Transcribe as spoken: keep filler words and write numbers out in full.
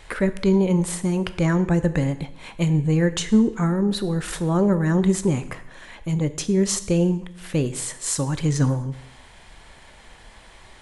crept in and sank down by the bed, and there two arms were flung around his neck, and a tear-stained face sought his own.